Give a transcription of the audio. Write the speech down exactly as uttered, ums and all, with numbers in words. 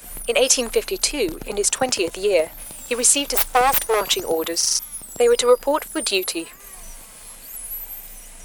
In eighteen fifty-two, in his twentieth year, he received his fast marching orders. They were to report for duty.